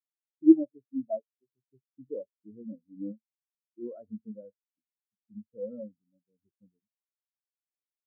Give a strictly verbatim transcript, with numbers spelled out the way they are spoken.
e uma oportunidade para pessoas que gostam de remédio, né? Eu, a gente ainda está brincando, né? Respondendo.